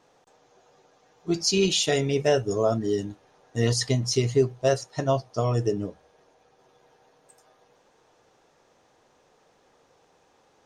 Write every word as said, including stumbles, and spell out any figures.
Wyt ti eisiau i mi feddwl am un, neu oes gen ti rhywbeth penodol iddyn nhw?